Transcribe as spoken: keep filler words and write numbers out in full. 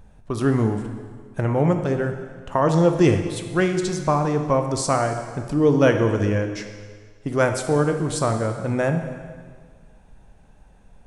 was removed, and a moment later, Tarzan of the Apes raised his body above the side and threw a leg over the edge. He glanced forward at Usanga, and then